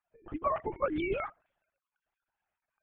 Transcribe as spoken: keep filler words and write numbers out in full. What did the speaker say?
Viva la compagnia!